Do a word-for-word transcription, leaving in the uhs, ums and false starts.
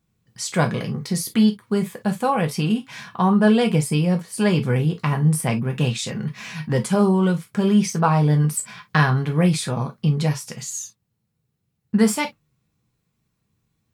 struggling to speak with authority on the legacy of slavery and segregation, the toll of police violence and racial injustice. The sec-